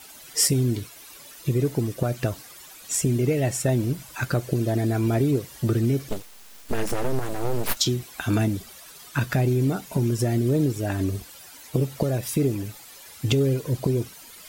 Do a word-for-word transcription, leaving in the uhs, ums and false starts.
Sindi ebirikumukwataho Cinderella Sanyu akakundana na Mario Brunetto nazaala omwana w'omufuki Amani. Akarima omuzaani w'emizaano orikukola firimu Joel Okuyo